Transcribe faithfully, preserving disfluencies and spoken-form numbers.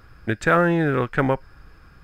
Italian, it'll come up